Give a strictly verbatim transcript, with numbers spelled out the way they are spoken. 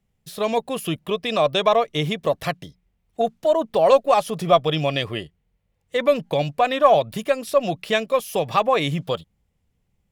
ଶ୍ରମକୁ ସ୍ୱୀକୃତି ନଦେବାର ଏହି ପ୍ରଥାଟି ଉପରୁ ତଳକୁ ଆସୁଥିବା ପରି ମନେହୁଏ, ଏବଂ କମ୍ପାନୀର ଅଧିକାଂଶ ମୁଖିଆଙ୍କ ସ୍ୱଭାବ ଏହିପରି।